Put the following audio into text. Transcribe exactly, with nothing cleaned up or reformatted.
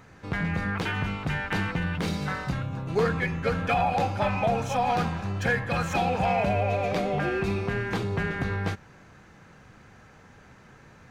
Working good dog, come on son, take us all home.